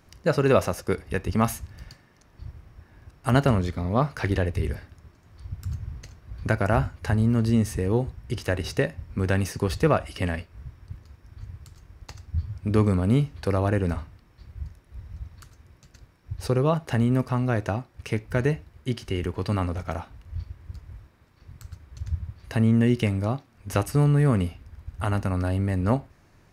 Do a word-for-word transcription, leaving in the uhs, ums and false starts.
ではそれでは早速やっていきます。あなたの時間は限られている。だから他人の人生を生きたりして無駄に過ごしてはいけない。ドグマにとらわれるな。それは他人の考えた結果で生きていることなのだから。他人の意見が雑音のようにあなたの内面の